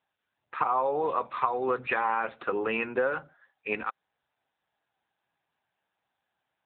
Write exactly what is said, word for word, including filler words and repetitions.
Paul apologized to Linda in